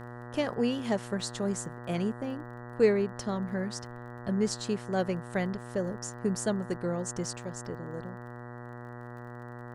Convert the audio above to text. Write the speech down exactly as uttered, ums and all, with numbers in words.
Can't we have first choice of anything?" queried Tom Hurst, a mischief-loving friend of Philip's, whom some of the girls distrusted a little.